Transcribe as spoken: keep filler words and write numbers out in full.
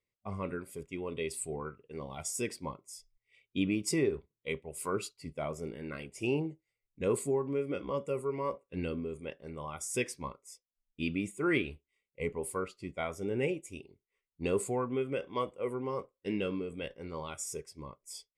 one hundred fifty-one days forward in the last six months. E B two, April first, two thousand nineteen, no forward movement month over month and no movement in the last six months. E B three, April first, two thousand eighteen, no forward movement month over month and no movement in the last six months.